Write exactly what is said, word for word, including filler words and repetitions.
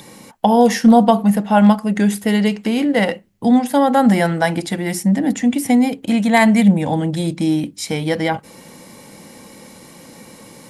Aa, şuna bak, mesela parmakla göstererek değil de umursamadan da yanından geçebilirsin değil mi? Çünkü seni ilgilendirmiyor onun giydiği şey ya da yap.